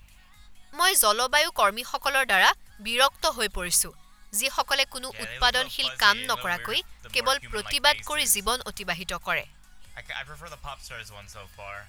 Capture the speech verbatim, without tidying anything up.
মই জলবায়ু কৰ্মীসকলৰ দ্বাৰা বিৰক্ত হৈ পৰিছো যিসকলে কোনো উৎপাদনশীল কাম নকৰাকৈ কেৱল প্ৰতিবাদ কৰি জীৱন অতিবাহিত কৰে।